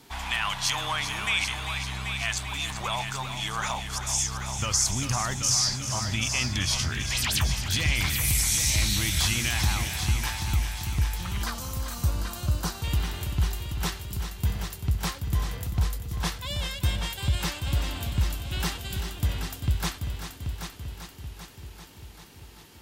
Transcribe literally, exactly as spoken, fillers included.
Now join me as we welcome your hosts, the sweethearts of the industry, James and Regina House.